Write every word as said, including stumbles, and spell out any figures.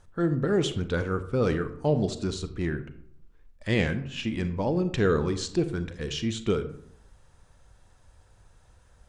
Her embarrassment at her failure almost disappeared, and she involuntarily stiffened as she stood.